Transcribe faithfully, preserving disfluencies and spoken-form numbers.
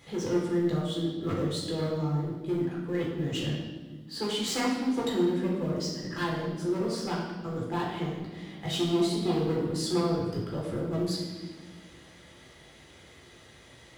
his overindulgent mother's storyline in a great measure, so she softened the tone of her voice and added with a little slap on the fat hand, as she used to do when it was small enough to pilfer lumps